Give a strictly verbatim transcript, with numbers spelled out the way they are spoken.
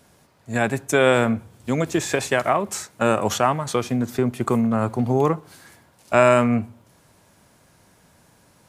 Ja, dit uh, jongetje is zes jaar oud. Uh, Osama, zoals je in het filmpje kon, uh, kon horen. Um,